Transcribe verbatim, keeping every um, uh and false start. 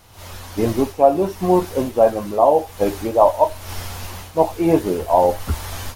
Den Sozialismus in seinem Lauf hält weder Ochs noch Esel auf.